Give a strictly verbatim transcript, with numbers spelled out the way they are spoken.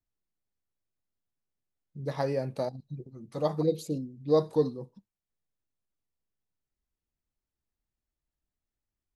دي حقيقة. انت تروح بلبس الدولاب كله.